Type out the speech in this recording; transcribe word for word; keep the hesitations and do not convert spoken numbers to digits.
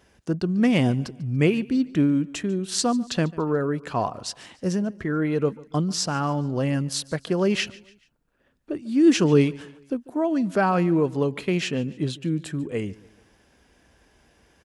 The demand may be due to some temporary cause, as in a period of unsound land speculation. But usually, the growing value of location is due to a